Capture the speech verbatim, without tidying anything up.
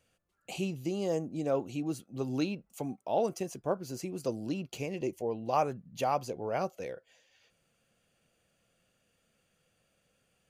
he then, you know, he was the lead from all intents and purposes. He was the lead candidate for a lot of jobs that were out there.